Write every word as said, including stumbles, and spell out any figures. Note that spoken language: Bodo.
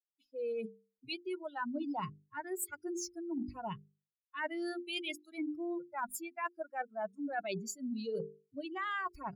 बे टेबोला मैला आरो साखोन-सिखोन नंथारा आरो बे रेस्टुरेन्टखौ दाबसे दाखोर गारग्रा दुंग्रा बायदिसो नुयो, मैलाथार।